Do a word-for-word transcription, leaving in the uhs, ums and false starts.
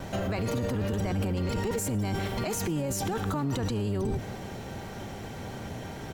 වැඩිදුර තොරතුරු දැන ගැනීමට පිවිසන්න S B S dot com dot A U